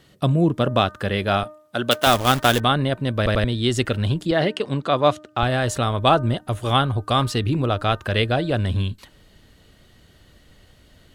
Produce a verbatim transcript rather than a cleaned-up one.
अमूर पर बात करेगा। अलबत्ता अफगान तालिबान ने अपने बयान में ये जिक्र नहीं किया है कि उनका वफ्द आया इस्लामाबाद में अफगान हुकाम से भी मुलाकात करेगा या नहीं।